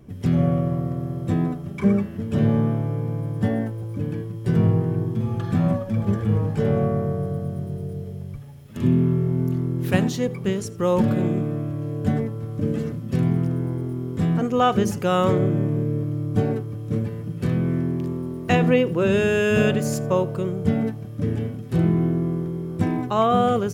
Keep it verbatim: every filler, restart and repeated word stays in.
Friendship is broken and love is gone. Every word is spoken, all is